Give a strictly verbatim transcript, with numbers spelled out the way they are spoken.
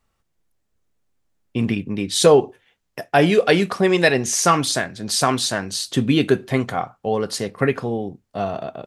Indeed, indeed. So are you are you claiming that in some sense, in some sense, to be a good thinker, or let's say a critical uh,